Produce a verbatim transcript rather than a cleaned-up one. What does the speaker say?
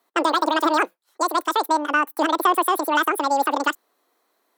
I'm doing great, thank you very much for having me on. Yes, great pleasure. It's been about two hundred episodes or so since you were last on, so maybe we started in touch.